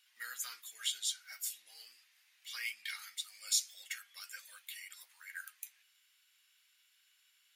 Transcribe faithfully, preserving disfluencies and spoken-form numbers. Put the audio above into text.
Marathon courses have long playing times unless altered by the arcade operator.